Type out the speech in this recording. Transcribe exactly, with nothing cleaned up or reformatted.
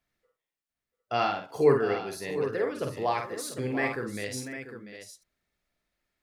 uh, quarter uh, it was in. Quarter there was a block that Spoonmaker missed.